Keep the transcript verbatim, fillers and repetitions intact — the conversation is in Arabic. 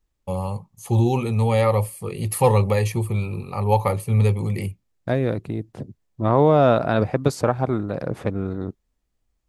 فضول ان هو يعرف يتفرج بقى يشوف ال... على الواقع الفيلم ده بيقول ايه. ايوه اكيد. ما هو انا بحب الصراحه ال- في